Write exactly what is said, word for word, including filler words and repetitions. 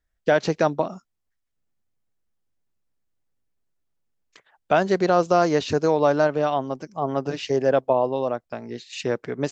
Gerçekten ba- bence biraz daha yaşadığı olaylar veya anladık, anladığı şeylere bağlı olaraktan geç, şey yapıyor.